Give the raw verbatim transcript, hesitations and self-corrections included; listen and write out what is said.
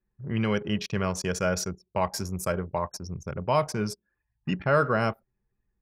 you know, with H T M L, C S S, it's boxes inside of boxes inside of boxes. The paragraph